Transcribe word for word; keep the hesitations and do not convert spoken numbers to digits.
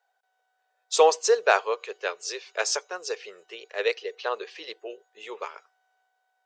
Son style baroque tardif a certaines affinités avec les plans de Filippo Juvarra.